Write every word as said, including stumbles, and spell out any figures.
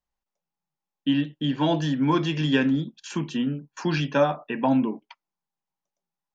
Il y vendit Modigliani, Soutine, Fujita et Bando.